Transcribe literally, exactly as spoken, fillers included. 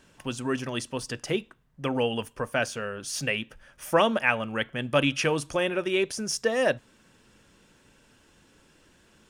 was originally supposed to take the role of Professor Snape from Alan Rickman, but he chose Planet of the Apes instead.